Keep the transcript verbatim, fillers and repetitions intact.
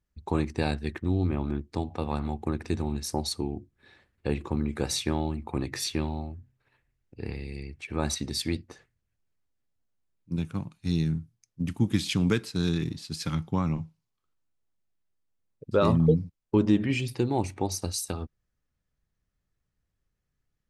connecté avec nous, mais en même temps pas vraiment connecté dans le sens où il y a une communication, une connexion, et tu vois, ainsi de suite. D'accord. Et euh, du coup, question bête, ça, ça sert à quoi alors? Ben, C'est en fait, une... au début, justement, je pense que ça sert